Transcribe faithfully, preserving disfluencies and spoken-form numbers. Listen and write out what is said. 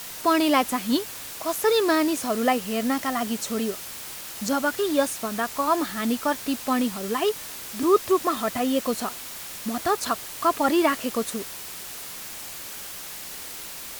पणेलाई चाहिँ कसरी मानिसहरूलाई हेर्नका लागि छोडियो, जबकि यसभन्दा कम हानिकर टिप्पणीहरूलाई द्रुत रूपमा हटाइएको छ? म त छक्क परिराखेको छु।